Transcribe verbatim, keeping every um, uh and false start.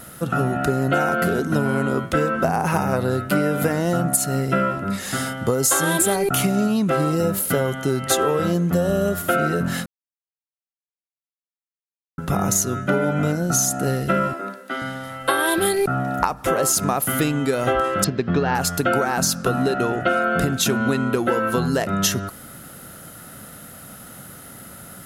Hoping I could learn a bit about how to give and take, but since I came here, felt the joy and the fear. Possible mistake. I press my finger to the glass to grasp a little, pinch a window of electric.